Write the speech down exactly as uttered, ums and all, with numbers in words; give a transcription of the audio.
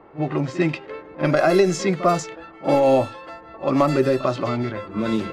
Buklong sink. And by island sink pass, or all man by die pass lo hangire. Money.